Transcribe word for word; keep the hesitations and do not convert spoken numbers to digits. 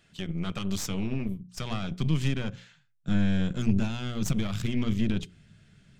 Que na tradução, sei lá, tudo vira é, andar, sabe? A rima vira, tipo,